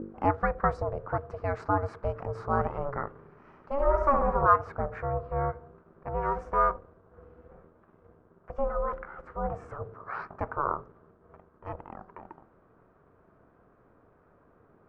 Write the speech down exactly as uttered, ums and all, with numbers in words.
Every person be quick to hear, slow to speak, and slow to anger. Do you notice I read a lot of scripture in here? Have you noticed that? But you know what? God's word is so practical. And,